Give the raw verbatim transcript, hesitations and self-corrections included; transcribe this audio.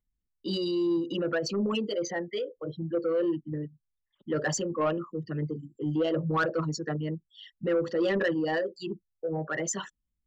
Y, y me pareció muy interesante, por ejemplo, todo el, lo, lo que hacen con justamente el, el Día de los Muertos, eso también me gustaría en realidad ir como para esas